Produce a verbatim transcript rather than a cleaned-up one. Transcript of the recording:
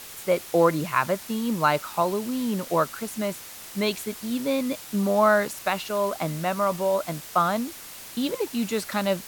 that already have a theme like Halloween or Christmas makes it even more special and memorable and fun, even if you just kind of